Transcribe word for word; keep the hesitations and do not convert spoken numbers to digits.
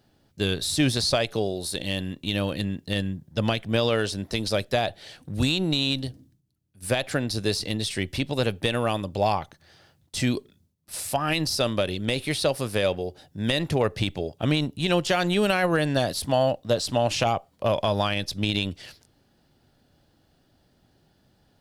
the Sousa Cycles and, you know, and, and the Mike Millers and things like that. We need veterans of this industry, people that have been around the block, to find somebody, make yourself available, mentor people. I mean, you know, John, you and I were in that small, that small shop uh, alliance meeting